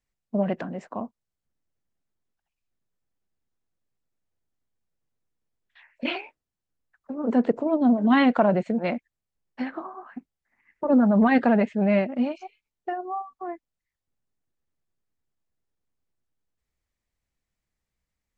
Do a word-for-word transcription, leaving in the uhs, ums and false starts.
思われたんですか？え、だってコロナの前からですよね。すごい。コロナの前からですね。えー、すごい。